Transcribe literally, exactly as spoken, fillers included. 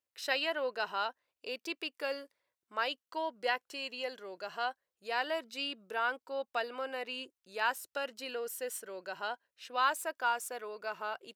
क्षयरोगः, atypical mycobacterial रोगः, allergic bronchopulmonary aspergillosis रोगः, श्वासकासरोगः